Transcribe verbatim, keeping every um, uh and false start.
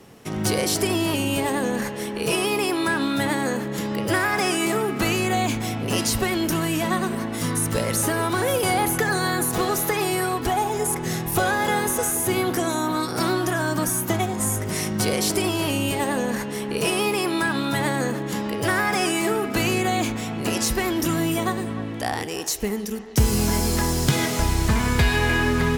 Ce știa inima mea că n-are iubire nici pentru ea. Sper să mă ierți că am spus te iubesc fără să simt că mă îndrăgostesc. Ce știa inima mea că n-are iubire nici pentru ea, dar nici pentru tine.